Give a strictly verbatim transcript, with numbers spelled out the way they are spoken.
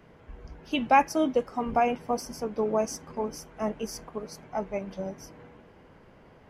He battled the combined forces of the West Coast and East Coast Avengers.